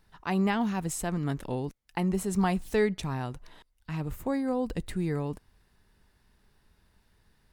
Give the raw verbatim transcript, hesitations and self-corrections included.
I now have a seven-month-old, and this is my third child. I have a four-year-old, a two-year-old,